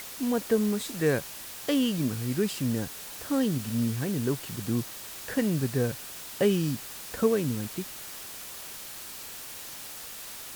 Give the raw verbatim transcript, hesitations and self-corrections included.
ꯃꯇꯝ ꯑꯁꯤꯗ ꯑꯩꯒꯤ ꯃꯍꯩꯔꯣꯏꯁꯤꯡꯅ ꯊꯥꯏꯅꯒꯤꯅꯤ ꯍꯥꯏꯅ ꯂꯧꯈꯤꯕꯗꯨ ꯈꯟꯕꯗ ꯑꯩ ꯊꯋꯥꯏ ꯅꯨꯡꯉꯥꯏꯇꯦ꯫